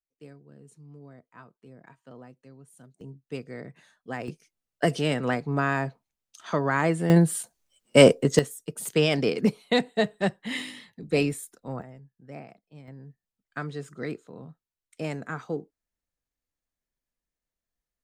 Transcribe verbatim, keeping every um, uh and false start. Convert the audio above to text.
There was more out there. I felt like there was something bigger. Like, again, like my horizons, it, it just expanded based on that. And I'm just grateful. And I hope